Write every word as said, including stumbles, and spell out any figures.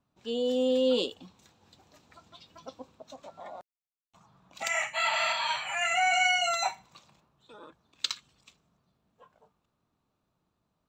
กี้